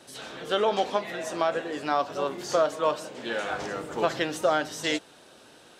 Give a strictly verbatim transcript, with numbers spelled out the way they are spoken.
There's a lot more confidence in my abilities now because of the first loss. Yeah, yeah, of course. Fucking starting to see